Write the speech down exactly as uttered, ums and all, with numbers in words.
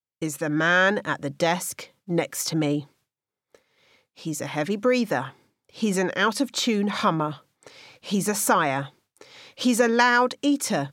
is the man at the desk next to me. He's a heavy breather. He's an out-of-tune hummer. He's a sigher. He's a loud eater